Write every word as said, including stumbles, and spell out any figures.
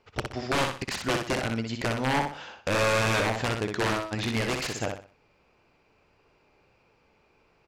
pour pouvoir exploiter un médicament, euh, en faire de quoi un générique, c'est ça.